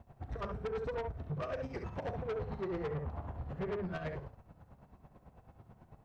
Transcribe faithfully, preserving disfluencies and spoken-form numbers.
Trying to finish off, buddy. Oh, yeah. Very nice.